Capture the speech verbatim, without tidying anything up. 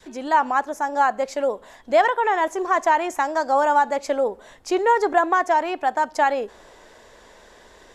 జిల్లా మాతృ సంఘ అధ్యక్షులు దేవరకొండ నరసింహాచారి, సంఘ గౌరవాధ్యక్షులు చిన్నోజు బ్రహ్మచారి, ప్రతాప్చారి